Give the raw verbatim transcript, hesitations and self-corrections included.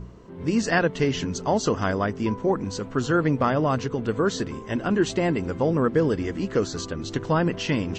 These adaptations also highlight the importance of preserving biological diversity and understanding the vulnerability of ecosystems to climate change